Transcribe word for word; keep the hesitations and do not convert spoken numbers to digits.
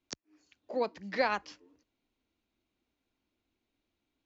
кот гад